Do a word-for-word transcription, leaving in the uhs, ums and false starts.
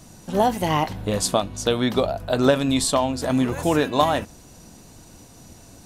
I love that. Yeah, it's fun. So we've got eleven new songs and we recorded it live.